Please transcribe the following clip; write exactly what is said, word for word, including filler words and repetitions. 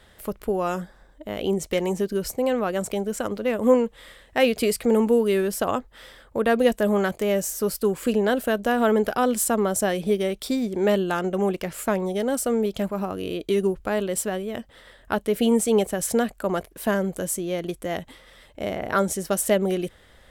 fått på eh, inspelningsutrustningen var ganska intressant. Och det, hon är ju tysk men hon bor i U S A. Och där berättar hon att det är så stor skillnad för att där har de inte alls samma så här, hierarki mellan de olika genrerna som vi kanske har i Europa eller i Sverige. Att det finns inget så här snack om att fantasy är lite, eh, anses vara sämre.